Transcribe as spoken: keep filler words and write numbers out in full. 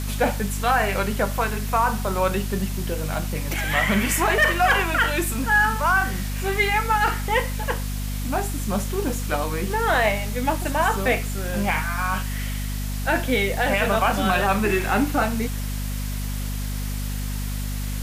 Staffel zwei und ich habe voll den Faden verloren. Ich bin nicht gut darin, Anfänge zu machen. Wie soll ich die Leute begrüßen? Mann! So wie immer. Meistens machst du das, glaube ich. Nein, wir machen es immer abwechselnd. So. Ja. Okay, also hey, aber warte mal, haben wir den Anfang nicht...